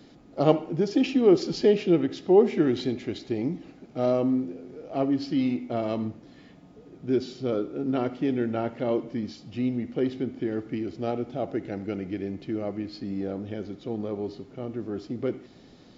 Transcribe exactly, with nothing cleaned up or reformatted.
Um, this issue of cessation of exposure is interesting. Um, obviously, um, this uh, knock-in or knock-out, these gene replacement therapy is not a topic I'm going to get into. Obviously, um, has its own levels of controversy. But